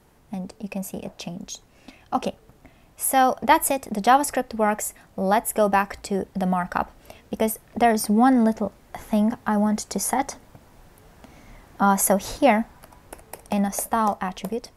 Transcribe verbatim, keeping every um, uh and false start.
and you can see it changed. Okay, so that's it. The JavaScript works. Let's go back to the markup, because there's one little thing I want to set. Uh, so here in a style attribute,